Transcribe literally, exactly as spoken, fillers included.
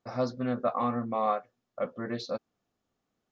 The husband of the Honor Maud, a British